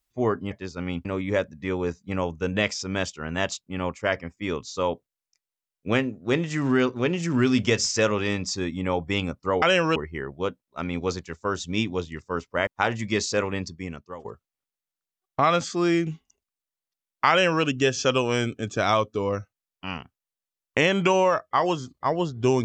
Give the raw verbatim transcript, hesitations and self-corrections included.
for, you know, this, I mean, you know, you have to deal with, you know, the next semester, and that's, you know, track and field. So when when did you really when did you really get settled into, you know, being a thrower? I didn't really here. What I mean, was it your first meet? Was it your first practice? How did you get settled into being a thrower? Honestly, I didn't really get settled in into outdoor. Mm. Indoor, I was I was doing